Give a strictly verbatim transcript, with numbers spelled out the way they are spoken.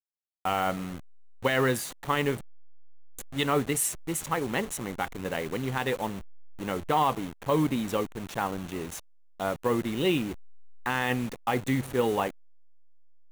Um, whereas kind of, you know, this, this title meant something back in the day when you had it on, you know, Darby, Cody's open challenges, uh, Brody Lee. And I do feel like